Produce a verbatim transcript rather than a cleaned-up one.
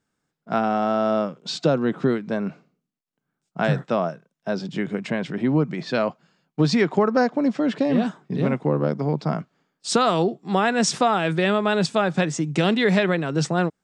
uh, stud recruit than I had thought as a JUCO transfer he would be. So was he a quarterback when he first came? Yeah. He's yeah. been a quarterback the whole time. So minus five, Bama minus five, Patty C. Gun to your head right now. This line